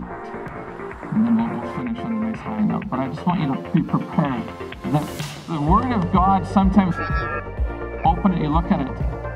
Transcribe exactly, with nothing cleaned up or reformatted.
and then we'll, we'll finish on a nice high note. But I just want you to be prepared that the Word of God sometimes open it, you look at it,